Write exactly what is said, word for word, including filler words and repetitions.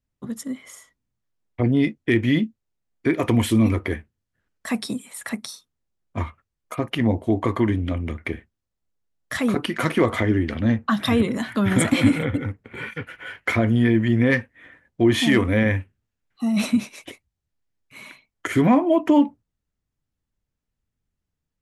動物です。カニ、エビ、え、あともう一つなんだっけ？カキです。カキ。あ、カキも甲殻類になるんだっけ？貝。カキ、カキは貝類だね。あ、貝類だ。ごめんなさい。カニエビね。美味しいよはい。ね。はい。熊本っ